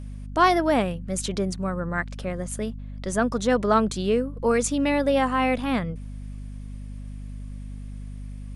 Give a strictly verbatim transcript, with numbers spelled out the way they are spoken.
"By the way," Mister Dinsmore remarked carelessly, "does Uncle Joe belong to you, or is he merely a hired hand?"